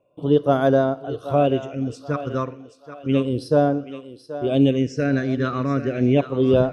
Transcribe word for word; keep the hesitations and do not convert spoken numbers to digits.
أطلق على الخارج المستقدر من الإنسان، لأن الإنسان إذا أراد أن يقضي